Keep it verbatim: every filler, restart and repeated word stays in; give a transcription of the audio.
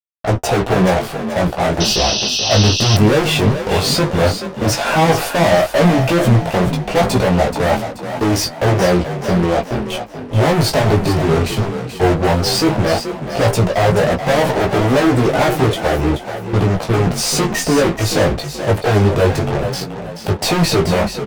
and tapering off on either side. And the deviation, or sigma, is how far any given point plotted on that graph is away from the average. One standard deviation, or one sigma, plotted either above or below the average value would include sixty-eight percent of all the data points. For two sigma,